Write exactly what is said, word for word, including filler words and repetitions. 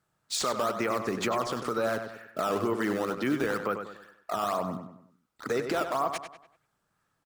sub out Deontay Johnson for that, uh, whoever you want to do there. But um, they've got options.